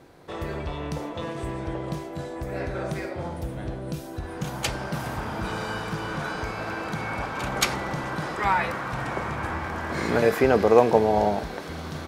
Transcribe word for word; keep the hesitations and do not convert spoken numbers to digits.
Me defino, perdón, como